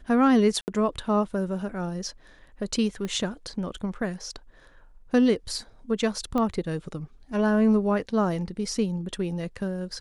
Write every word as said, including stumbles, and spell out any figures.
Her eyelids were dropped half over her eyes. Her teeth were shut, not compressed. Her lips were just parted over them, allowing the white line to be seen between their curves.